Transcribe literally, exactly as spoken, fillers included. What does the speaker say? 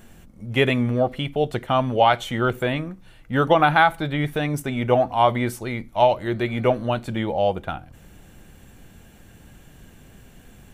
getting more people to come watch your thing, you're going to have to do things that you don't obviously all that you don't want to do all the time.